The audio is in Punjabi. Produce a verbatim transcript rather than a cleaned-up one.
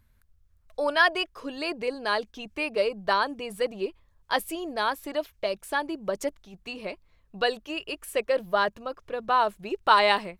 ਉਨ੍ਹਾਂ ਦੇ ਖੁੱਲ੍ਹੇ ਦਿਲ ਨਾਲ ਕੀਤੇ ਗਏ ਦਾਨ ਦੇ ਜ਼ਰੀਏ, ਅਸੀਂ ਨਾ ਸਿਰਫ਼ ਟੈਕਸਾਂ ਦੀ ਬੱਚਤ ਕੀਤੀ ਹੈ ਬਲਕਿ ਇੱਕ ਸਕਰਵਾਤਮਕ ਪ੍ਰਭਾਵ ਵੀ ਪਾਇਆ ਹੈ!